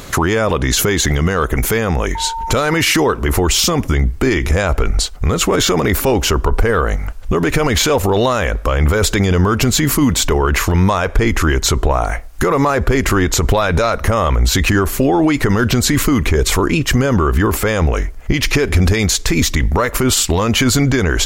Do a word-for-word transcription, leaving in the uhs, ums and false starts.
Realities facing American families. Time is short before something big happens, and that's why so many folks are preparing. They're becoming self-reliant by investing in emergency food storage from My Patriot Supply. Go to my patriot supply dot com and secure four-week emergency food kits for each member of your family. Each kit contains tasty breakfasts, lunches, and dinners